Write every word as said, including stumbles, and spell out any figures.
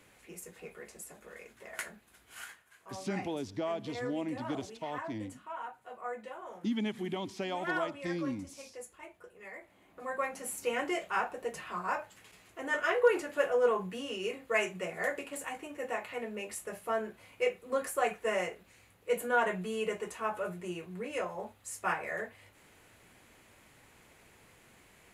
piece of paper to separate there. As all simple right. as God just wanting to get us we talking. We have the top of our dome. Even if we don't say now all the right we things. We are going to take this pipe cleaner and we're going to stand it up at the top. And then I'm going to put a little bead right there because I think that that kind of makes the fun. It looks like that it's not a bead at the top of the real spire.